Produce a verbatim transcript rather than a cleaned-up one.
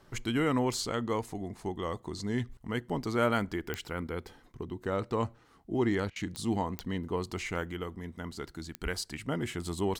Most egy olyan országgal fogunk foglalkozni, amelyik pont az ellentétes trendet produkálta, óriásit zuhant mind gazdaságilag, mind nemzetközi presztízsben, és ez az ország